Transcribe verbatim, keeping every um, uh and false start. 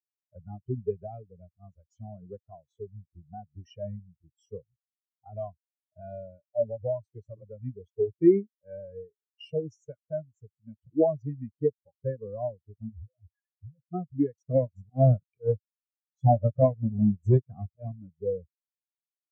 dans tout le dédale de la transaction Erik Karlsson, puis Matt Duchene, puis tout ça. Alors, euh, on va voir ce que ça va donner de ce côté. Euh, chose certaine, c'est une troisième équipe pour Taylor Hall, qui est un nettement plus extraordinaire que son record me l'indique en termes de